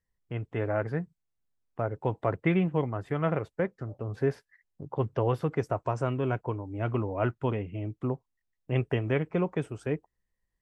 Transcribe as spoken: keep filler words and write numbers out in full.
enterarse, para compartir información al respecto. Entonces, con todo eso que está pasando en la economía global, por ejemplo, entender qué es lo que sucede